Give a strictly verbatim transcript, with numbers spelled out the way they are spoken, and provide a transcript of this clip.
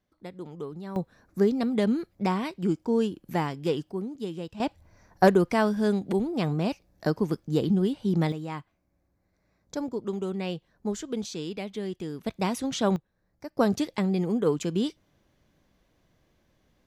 đã đụng độ nhau với nắm đấm, đá, dùi cui và gậy quấn dây gai thép ở độ cao hơn bốn nghìn mét ở khu vực dãy núi Himalaya. Trong cuộc đụng độ này, một số binh sĩ đã rơi từ vách đá xuống sông. Các quan chức an ninh Ấn Độ cho biết.